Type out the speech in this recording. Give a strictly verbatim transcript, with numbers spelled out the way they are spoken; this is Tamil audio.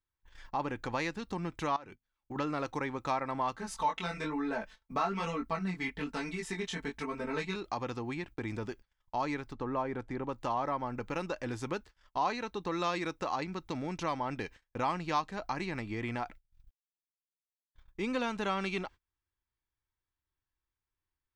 அவருக்கு வயது தொன்னூற்று ஆறு. உடல் நலக்குறைவு காரணமாக ஸ்காட்லாந்தில் உள்ள பால்மரோல் பண்ணை வீட்டில் தங்கி சிகிச்சை பெற்று வந்த நிலையில் அவரது உயிர் பிரிந்தது. ஆயிரத்து தொள்ளாயிரத்து இருபத்தி ஆறாம் ஆண்டு பிறந்த எலிசபெத் ஆயிரத்து தொள்ளாயிரத்து ஐம்பத்து மூன்றாம் ஆண்டு ராணியாக அரியணை ஏறினார். இங்கிலாந்து ராணியின்